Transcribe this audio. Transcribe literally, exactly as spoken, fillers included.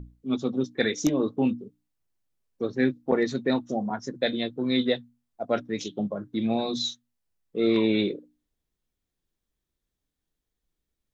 nosotros crecimos juntos. Entonces, por eso tengo como más cercanía con ella, aparte de que compartimos, eh,